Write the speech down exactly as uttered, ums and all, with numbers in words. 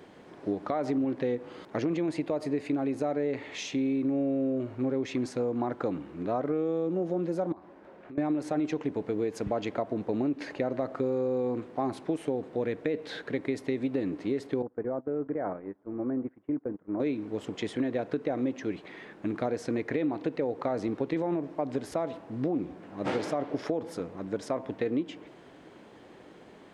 cu ocazii multe. Ajungem în situații de finalizare și nu, nu reușim să marcăm, dar nu vom dezarma. Nu am lăsat nicio clipă pe băieți să bage capul în pământ, chiar dacă am spus-o, o repet, cred că este evident. Este o perioadă grea, este un moment dificil pentru noi, o succesiune de atâtea meciuri în care să ne creăm atâtea ocazii împotriva unor adversari buni, adversari cu forță, adversari puternici.